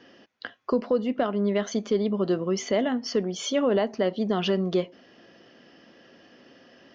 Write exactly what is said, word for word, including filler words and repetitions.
Coproduit par l'Université libre de Bruxelles, celui-ci relate la vie d'un jeune gay.